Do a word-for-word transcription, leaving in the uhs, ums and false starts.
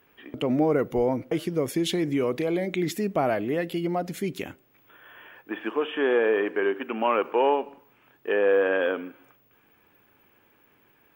Το Μόρεπο έχει δοθεί σε ιδιώτη, αλλά είναι κλειστή η παραλία και γεμάτη φύκια. Δυστυχώς η περιοχή του Μόρεπο ε,